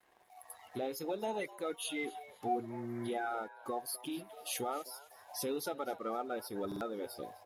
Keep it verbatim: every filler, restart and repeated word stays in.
La desigualdad de Cauchy-Bunyakovsky-Schwarz se usa para probar la desigualdad de Bessel.